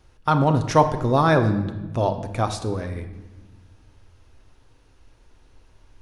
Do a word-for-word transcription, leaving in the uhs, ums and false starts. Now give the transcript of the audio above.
I'm on a tropical island, thought the castaway.